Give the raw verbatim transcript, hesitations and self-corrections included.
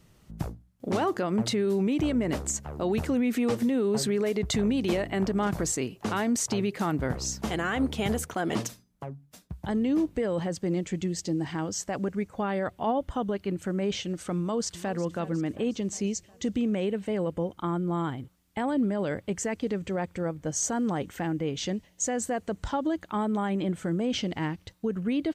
Welcome to Media Minutes, a weekly review of news related to media and democracy. I'm Stevie Converse. And I'm Candace Clement. A new bill has been introduced in the House that would require all public information from most federal government agencies to be made available online. Ellen Miller, executive director of the Sunlight Foundation, says that the Public Online Information Act would redefine